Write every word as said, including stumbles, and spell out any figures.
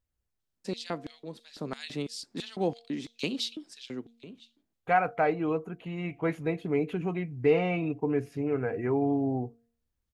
Você já viu alguns personagens... Já jogou Genshin? Você já jogou Genshin? Cara, tá aí outro que, coincidentemente, eu joguei bem no comecinho, né? Eu